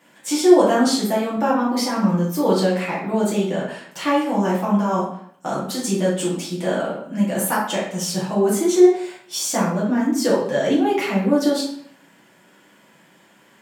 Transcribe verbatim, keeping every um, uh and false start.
其实我当时在用《爸妈不瞎忙》的作者凯若这个 title 来放到呃自己的主题的那个 subject 的时候，我其实想了蛮久的，因为凯若就是